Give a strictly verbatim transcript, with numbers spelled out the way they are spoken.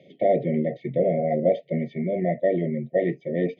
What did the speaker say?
Staadionil läksid omavahel vastamisi Nõmme, Kalju ning valitsev Eesti